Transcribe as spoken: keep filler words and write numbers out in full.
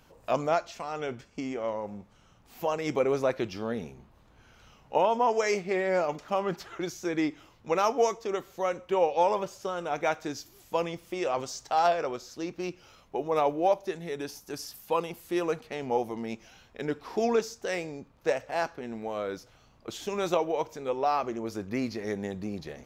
I'm not trying to be um, funny, but it was like a dream. On my way here, I'm coming to the city. When I walked to the front door, all of a sudden I got this funny feel. I was tired, I was sleepy, but when I walked in here, this, this funny feeling came over me. And the coolest thing that happened was, as soon as I walked in the lobby, there was a D J in there DJing.